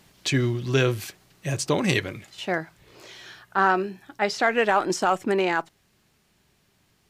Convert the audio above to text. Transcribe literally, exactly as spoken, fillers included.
to live at Stonehaven? Sure. Um, I started out in South Minneapolis.